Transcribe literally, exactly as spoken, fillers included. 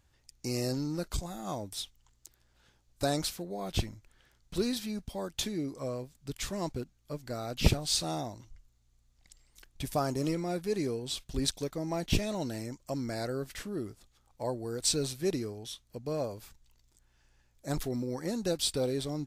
in the clouds. Thanks for watching. Please view part two of The Trumpet of God Shall Sound. To find any of my videos, please click on my channel name, A Matter of Truth, or where it says videos above. And for more in-depth studies on